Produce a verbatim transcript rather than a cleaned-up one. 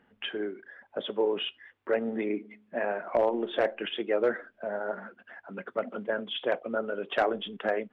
to, I suppose, bring the uh, all the sectors together, uh, and the commitment then stepping in at a challenging time